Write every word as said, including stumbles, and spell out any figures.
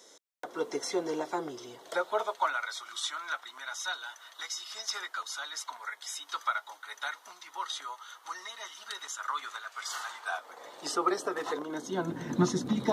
Protección de la familia. De acuerdo con la resolución en la primera sala, la exigencia de causales como requisito para concretar un divorcio vulnera el libre desarrollo de la personalidad. Y sobre esta determinación nos explica